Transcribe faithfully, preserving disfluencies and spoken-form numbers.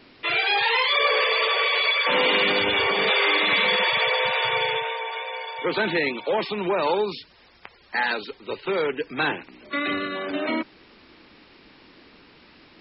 Presenting Orson Welles as the Third Man.